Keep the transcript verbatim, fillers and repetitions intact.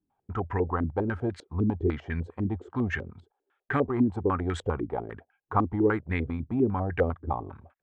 Dental program benefits, limitations, and exclusions. Comprehensive Audio Study Guide. Copyright Navy B M R dot com.